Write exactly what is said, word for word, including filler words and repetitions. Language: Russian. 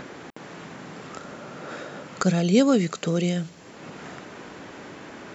королева виктория